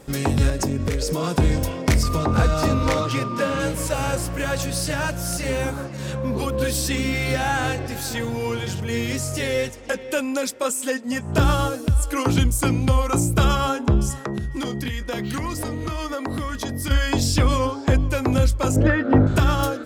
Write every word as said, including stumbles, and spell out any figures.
Меня теперь смотри с фонарем. Одинокий танца, спрячусь от всех. Буду сиять и всего лишь блестеть. Это наш последний танец. Кружимся, но расстанемся. Внутри так грустно, но нам хочется еще. Это наш последний танец.